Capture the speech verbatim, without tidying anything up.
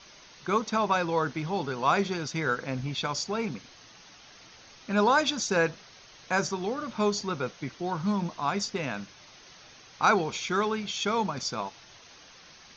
Go tell thy Lord, behold, Elijah is here, and he shall slay me. And Elijah said, As the Lord of hosts liveth, before whom I stand, I will surely show myself